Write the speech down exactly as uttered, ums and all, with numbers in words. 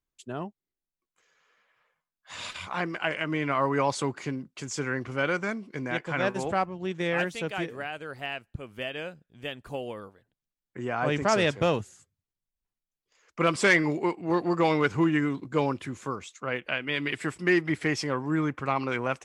No. I'm. I, I mean, are we also con- considering Pivetta then in that yeah, kind Pavetta's of role? Probably there. I think so I'd you... rather have Pivetta than Cole Irvin. Yeah, well, I you think probably so have too. Both. But I'm saying we're we're going with who you going to first, right? I mean, if you're maybe facing a really predominantly left